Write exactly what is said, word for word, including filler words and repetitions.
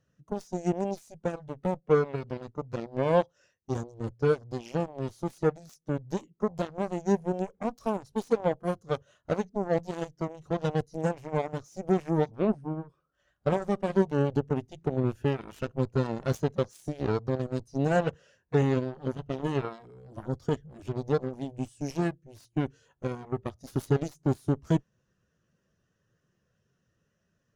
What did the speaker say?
conseiller municipal de Paimpol dans les Côtes-d'Armor et animateur des jeunes socialistes des Côtes-d'Armor. Il est venu en train spécialement pour être avec nous en direct au micro de la matinale. Je vous remercie. Bonjour. Bonjour. Alors on va parler de, de politique comme on le fait chaque matin à cette heure-ci euh, dans les matinales. Et euh, on va parler, euh, on va rentrer, je vais dire, dans le vif du sujet puisque euh, le Parti socialiste se prépare.